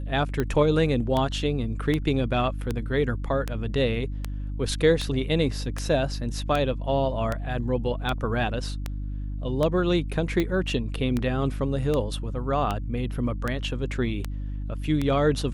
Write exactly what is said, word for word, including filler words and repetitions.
after toiling and watching and creeping about for the greater part of a day, with scarcely any success in spite of all our admirable apparatus, a lubberly country urchin came down from the hills with a rod made from a branch of a tree, a few yards of